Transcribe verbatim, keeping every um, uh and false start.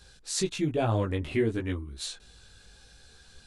Sit you down and hear the news.